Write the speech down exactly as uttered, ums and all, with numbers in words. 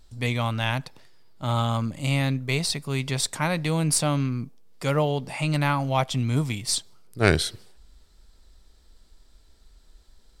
big on that. Um, and basically just kind of doing some good old hanging out and watching movies. Nice.